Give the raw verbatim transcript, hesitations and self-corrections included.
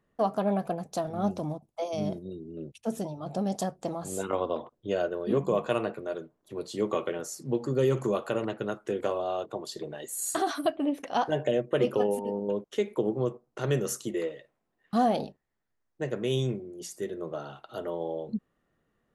わからなくなっちゃううん。なと思っうんて、うんう一つにまとめちゃってまん。なす。るほど。いや、でもよくわうん。からなくなる気持ちよくわかります。僕がよくわからなくなってる側かもしれないであ、す。本当ですか。あ、なんかやっぱり生活。こう、結構僕もための好きで、はい。なんかメインにしてるのが、あの、